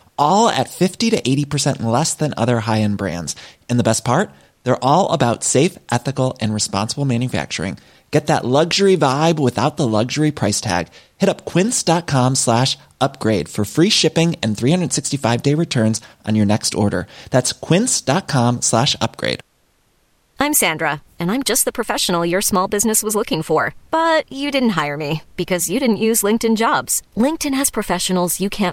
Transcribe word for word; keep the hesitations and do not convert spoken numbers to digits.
All at fifty to eighty percent less than other high-end brands. And the best part? They're all about safe, ethical, and responsible manufacturing. Get that luxury vibe without the luxury price tag. Hit up quince.com slash upgrade for free shipping and three sixty-five day returns on your next order. That's quince.com slash upgrade. I'm Sandra, and I'm just the professional your small business was looking for. But you didn't hire me because you didn't use LinkedIn Jobs. LinkedIn has professionals you can't